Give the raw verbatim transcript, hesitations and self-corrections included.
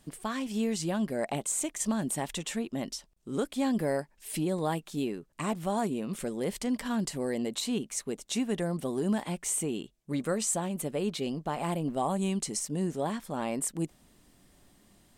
Five years younger at six months after treatment. Look younger, feel like you. Add volume for lift and contour in the cheeks with Juvederm Voluma X C. Reverse signs of aging by adding volume to smooth laugh lines with